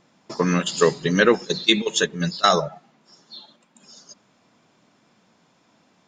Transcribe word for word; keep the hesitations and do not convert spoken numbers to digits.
con nuestro primer objetivo segmentado